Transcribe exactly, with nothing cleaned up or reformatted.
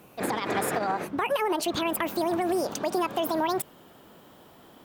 It's not after school. Barton Elementary parents are feeling relieved waking up Thursday morning